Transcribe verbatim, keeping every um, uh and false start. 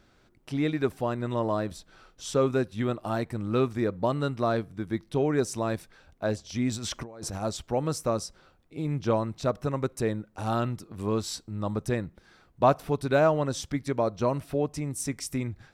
clearly defined in our lives so that you and I can live the abundant life, the victorious life as Jesus Christ has promised us in John chapter number ten and verse number ten. But for today I want to speak to you about John fourteen sixteen